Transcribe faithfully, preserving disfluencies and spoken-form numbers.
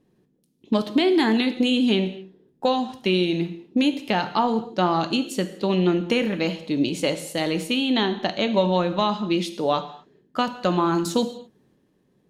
Mutta mennään nyt niihin kohtiin, mitkä auttaa itsetunnon tervehtymisessä. Eli siinä, että ego voi vahvistua katsomaan sup